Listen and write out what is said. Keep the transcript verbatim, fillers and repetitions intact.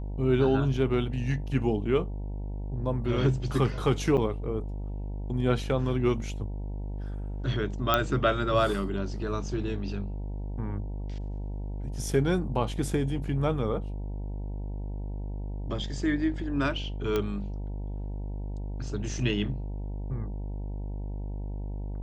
Öyle Aha. olunca böyle bir yük gibi oluyor. Bundan böyle Evet bir tık. ka- kaçıyorlar. Evet. Bunu yaşayanları görmüştüm. Evet maalesef bende de var ya o birazcık yalan söyleyemeyeceğim. Hmm. Peki senin başka sevdiğin filmler neler? Başka sevdiğim filmler ım, mesela düşüneyim. Hmm.